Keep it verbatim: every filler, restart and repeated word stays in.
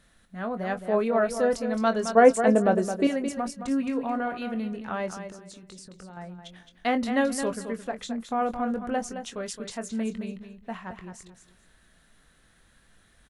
Now therefore you are asserting a mother's rights and a mother's feelings must do you honour even in the eyes of those you disoblige, and no sort of reflection fall upon the blessed choice which has made me the happiest.